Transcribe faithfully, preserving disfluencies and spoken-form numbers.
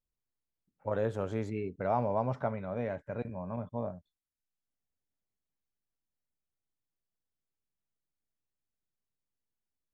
Por eso, sí, sí, pero vamos, vamos camino de a este ritmo, no me jodas.